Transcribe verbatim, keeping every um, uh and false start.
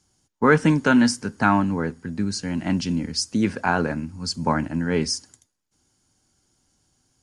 Worthington is the town where producer and engineer Steve Allen was born and raised.